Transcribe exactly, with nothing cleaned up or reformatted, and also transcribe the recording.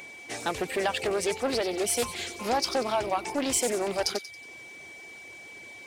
un peu plus large que vos épaules. Vous allez laisser votre bras droit coulisser le long de votre